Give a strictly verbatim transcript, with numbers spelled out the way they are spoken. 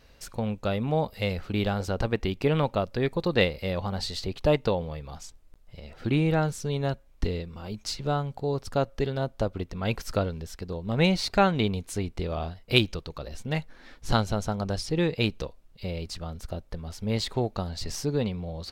今回も、えー、フリーランスは食べていけるのかということで、えー、お話ししていきたいと思います。えー、フリーランスになって、まあ、一番こう使ってるなってアプリって、まあ、いくつかあるんですけど、まあ、名刺管理についてはエイトとかですね。さんさんさんが出してるエイト、えー、一番使ってます。名刺交換してすぐにもうそ